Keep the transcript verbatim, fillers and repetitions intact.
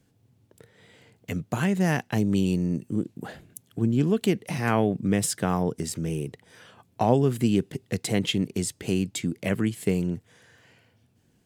And by that, I mean, when you look at how mezcal is made, all of the attention is paid to everything